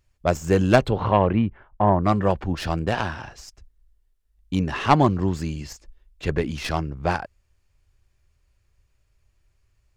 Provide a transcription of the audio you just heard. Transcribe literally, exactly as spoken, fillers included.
و ذلت و خواری آنان را پوشانده است. این همان روزی است که به ایشان وعده